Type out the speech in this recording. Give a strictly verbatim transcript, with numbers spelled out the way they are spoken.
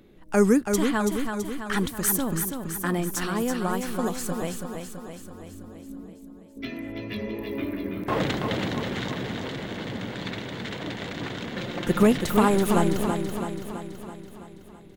A route to health, and for some, an entire life philosophy. The Great Fire of London.